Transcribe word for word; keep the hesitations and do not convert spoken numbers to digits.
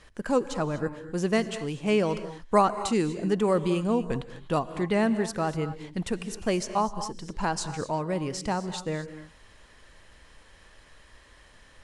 The coach, however, was eventually hailed, brought to, and the door being opened, Doctor Danvers got in and took his place opposite to the passenger already established there.